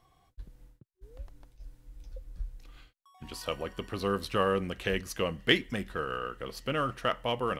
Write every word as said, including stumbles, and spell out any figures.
You just have like the preserves jar and the kegs going bait maker. Got a spinner, trap bobber, and